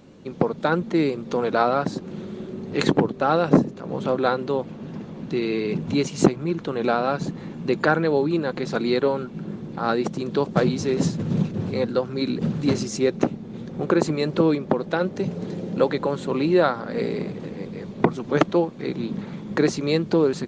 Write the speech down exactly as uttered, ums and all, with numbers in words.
importante en toneladas exportadas. Estamos hablando de dieciséis mil toneladas de carne bovina que salieron a distintos países en el dos mil diecisiete. Un crecimiento importante, lo que consolida, eh, por supuesto, el crecimiento del sector